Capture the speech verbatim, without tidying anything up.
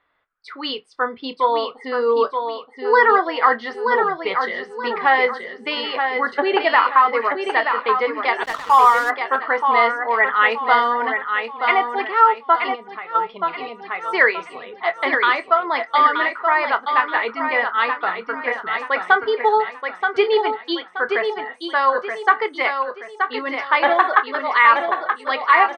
tweets from people tweets who, from people who literally are just literally are just because bitches. they because were tweeting about how they were upset that they didn't get a car for Christmas or an iPhone, or an iPhone, and it's like how fucking entitled can you be? Seriously, an iPhone, like oh, I'm gonna cry about the fact that I didn't get an iPhone for Christmas. Like some people, like some didn't even eat for Christmas. So suck a dick, you entitled little asshole. Like I have